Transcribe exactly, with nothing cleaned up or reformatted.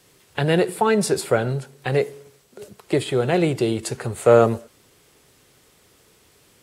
And then it finds its friend and it gives you an L E D to confirm